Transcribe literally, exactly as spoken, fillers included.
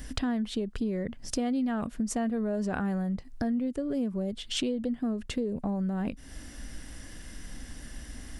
time she appeared, standing out from Santa Rosa Island, under the lee of which she had been hove to all night.